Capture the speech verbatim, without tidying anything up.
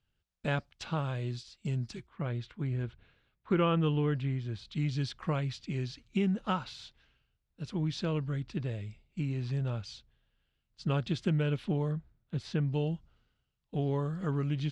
baptized into Christ. We have put on the Lord Jesus. Jesus Christ is in us. That's what we celebrate today. He is in us. It's not just a metaphor, a symbol, or a religious